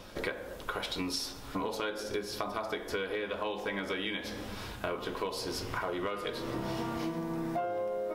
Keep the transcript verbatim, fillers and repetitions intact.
get questions. And also, it's, it's fantastic to hear the whole thing as a unit, uh, which of course is how he wrote it.